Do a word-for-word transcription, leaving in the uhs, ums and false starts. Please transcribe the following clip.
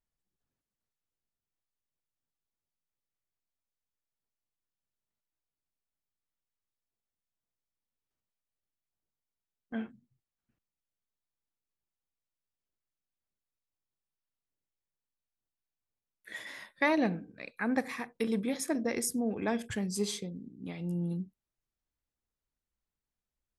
مم. فعلا عندك حق، اللي بيحصل ده اسمه life transition يعني.